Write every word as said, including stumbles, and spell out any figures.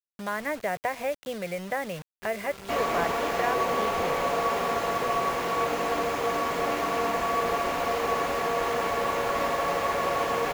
माना जाता है कि मिलिंदा ने अर्हत की उपाधि प्राप्त की थी।